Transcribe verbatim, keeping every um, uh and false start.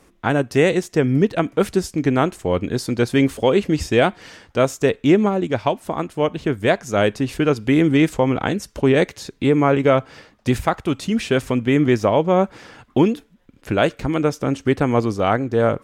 einer der ist, der mit am öftesten genannt worden ist. Und deswegen freue ich mich sehr, dass der ehemalige Hauptverantwortliche werkseitig für das B M W Formel eins Projekt, ehemaliger de facto Teamchef von B M W Sauber und vielleicht kann man das dann später mal so sagen, der